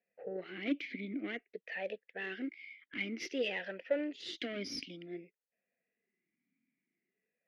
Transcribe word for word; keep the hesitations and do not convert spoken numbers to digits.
Hoheit für den Ort beteiligt waren einst die Herren von Steußlingen.